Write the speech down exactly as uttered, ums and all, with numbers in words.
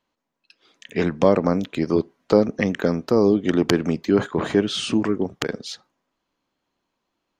El barman quedó tan encantado que le permitió escoger su recompensa.